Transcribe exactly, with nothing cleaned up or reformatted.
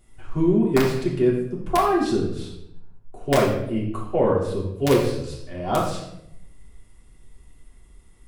Who is to give the prizes? Quite a chorus of voices asked.